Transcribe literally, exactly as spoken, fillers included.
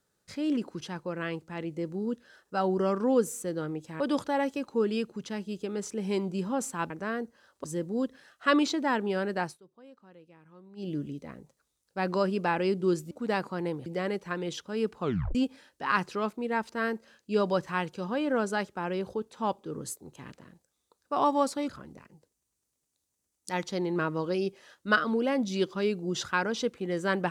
خیلی کوچک و رنگ پریده بود و او را روز صدا می کرد. با دخترک کلی کوچکی که مثل هندی ها سبردند بازه بود همیشه در میان دست و پای کارگرها می لولیدند و گاهی برای دزدی کودکانه می دیدن تمشکای پالوزی به اطراف می رفتند یا با ترکه های رازک برای خود تاب درست می کردند و آوازهایی خواندند. در چنین مواقعی معمولاً جیغ‌های گوشخراش پیرزن به